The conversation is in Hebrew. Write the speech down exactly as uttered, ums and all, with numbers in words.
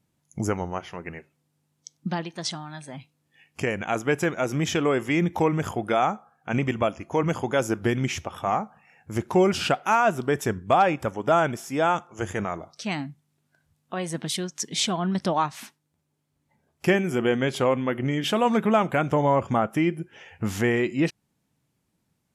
זה ממש מגניב. בא לי את השעון הזה. כן, אז בעצם, אז מי שלא הבין, כל מחוגה, אני בלבלתי, כל מחוגה זה בן משפחה, וכל שעה זה בעצם בית, עבודה, נסיעה וכן הלאה. כן. אוי, זה פשוט שעון מטורף. כן, זה באמת שעון מגניב. שלום לכולם, כאן תום אורך מהעתיד, ויש